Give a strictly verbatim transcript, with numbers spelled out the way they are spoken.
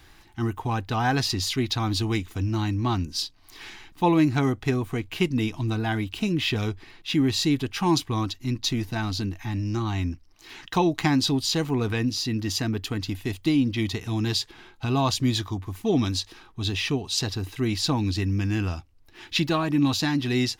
and required dialysis three times a week for nine months. Following her appeal for a kidney on The Larry King Show, she received a transplant in two thousand nine. Cole cancelled several events in December twenty fifteen due to illness. Her last musical performance was a short set of three songs in Manila. She died in Los Angeles